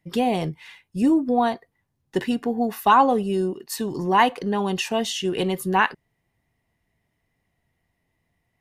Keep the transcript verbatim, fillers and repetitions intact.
Again, you want the people who follow you to like, know, and trust you, and it's not